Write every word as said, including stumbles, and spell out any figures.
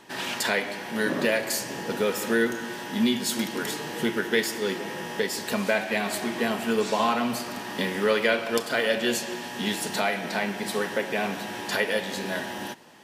tight rear decks that go through, you need the sweepers. Sweepers basically basically come back down, sweep down through the bottoms, and if you really got real tight edges, you use the tighten. Tighten gets right back down, tight edges in there.